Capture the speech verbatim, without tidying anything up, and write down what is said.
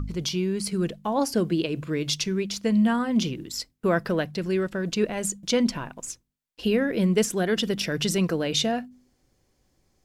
to the Jews who would also be a bridge to reach the non-Jews, who are collectively referred to as Gentiles. Here in this letter to the churches in Galatia,